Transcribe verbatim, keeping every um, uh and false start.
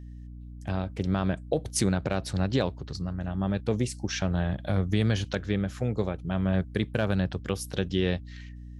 keď máme opciu na prácu na diaľku, to znamená, máme to vyskúšané, vieme, že tak vieme fungovať, máme pripravené to prostredie